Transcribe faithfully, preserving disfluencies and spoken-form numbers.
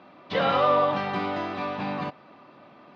Joe.